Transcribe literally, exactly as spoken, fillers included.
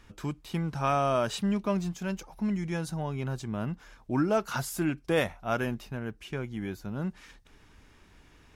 두 팀 다 십육 강 진출엔 조금은 유리한 상황이긴 하지만 올라갔을 때 아르헨티나를 피하기 위해서는